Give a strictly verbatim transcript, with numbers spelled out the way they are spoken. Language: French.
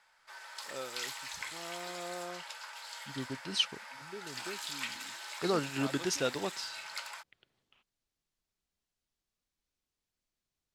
Euh, ce sera... Le B T S, je crois. Le B T S, il... Et non, le B T S, c'est à droite.